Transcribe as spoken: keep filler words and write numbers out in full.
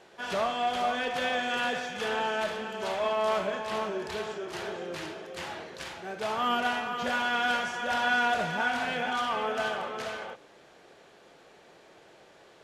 شاهد اشیت ماه تازه شده ندارم کس در همه